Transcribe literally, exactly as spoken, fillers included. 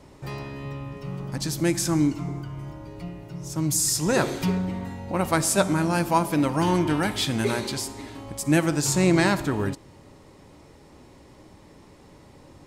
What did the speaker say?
I just make some, some slip. What if I set my life off in the wrong direction and I just, it's never the same afterwards?